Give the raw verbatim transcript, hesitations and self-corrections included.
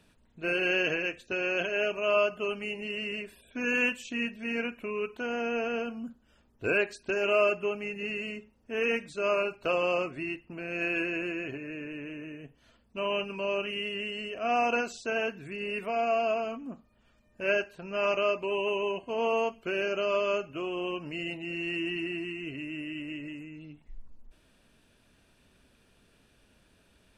Dextera Domini fecit virtutem, dextera Domini exaltavit me. Non moriare sed vivam, et narrabo opera Domini.